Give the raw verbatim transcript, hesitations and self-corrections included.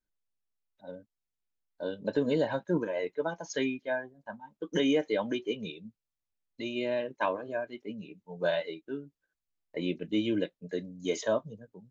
Ừ. Ừ, mà tôi nghĩ là thôi cứ về cứ bắt taxi cho thoải mái. Lúc đi á, thì ông đi trải nghiệm, đi ờ, tàu đó do đi trải nghiệm, còn về thì cứ tại vì mình đi du lịch mình tự về sớm thì nó cũng